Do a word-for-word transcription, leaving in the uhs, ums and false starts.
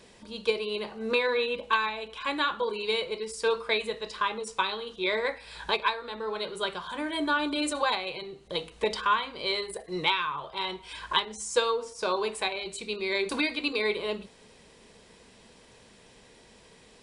be getting married. I cannot believe it. It is so crazy that the time is finally here. Like, I remember when it was like one hundred nine days away, and like the time is now, and I'm so so excited to be married. So we are getting married in a